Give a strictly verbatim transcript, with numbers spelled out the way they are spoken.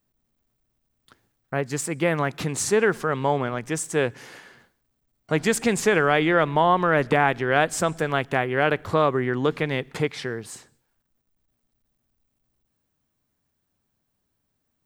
Right? Just again, like consider for a moment, like just to, like just consider, right? You're a mom or a dad, you're at something like that, you're at a club or you're looking at pictures.